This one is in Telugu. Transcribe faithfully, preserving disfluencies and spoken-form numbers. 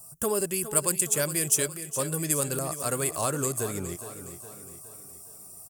మొట్టమొదటి ప్రపంచ ఛాంపియన్షిప్ పంతొమ్మిది వందల అరవై ఆరులో జరిగింది.